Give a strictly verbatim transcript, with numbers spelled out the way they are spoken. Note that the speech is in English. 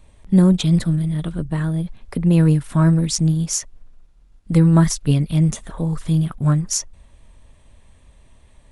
No gentleman out of a ballad could marry a farmer's niece. There must be an end to the whole thing at once.